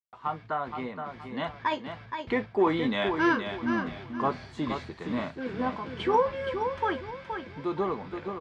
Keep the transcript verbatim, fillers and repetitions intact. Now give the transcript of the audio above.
ハンターゲームですね。はい。結構いいね。いいね。がっちりしててね。なんか恐竜っぽい。ドラゴン。